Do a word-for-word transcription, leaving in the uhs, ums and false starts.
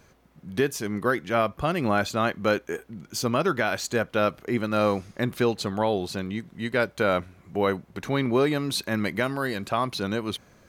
did some great job punting last night, but some other guys stepped up, even though and filled some roles. And you you got uh, boy between Williams and Montgomery and Thompson, it was